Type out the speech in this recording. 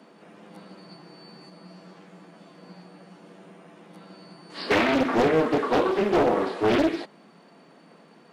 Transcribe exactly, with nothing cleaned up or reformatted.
Stand clear of the closing doors, please.